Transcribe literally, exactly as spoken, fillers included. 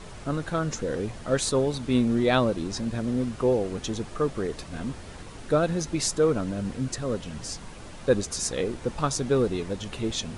On the contrary, our souls being realities and having a goal which is appropriate to them, God has bestowed on them intelligence, that is to say, the possibility of education.